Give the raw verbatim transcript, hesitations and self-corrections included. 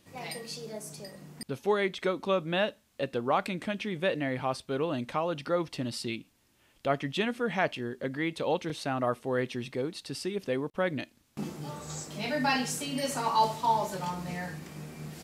I think she does too. The four H Goat Club met at the Rockin' Country Veterinary Hospital in College Grove, Tennessee. Doctor Jennifer Hatcher agreed to ultrasound our four H'ers goats to see if they were pregnant. Can everybody see this? I'll, I'll pause it on there.